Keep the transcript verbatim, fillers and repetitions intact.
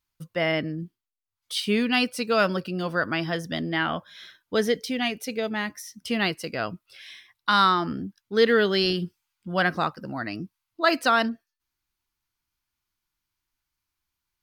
been two nights ago. I'm looking over at my husband now. Was it two nights ago, Max? Two nights ago. Um, literally one o'clock in the morning. Lights on.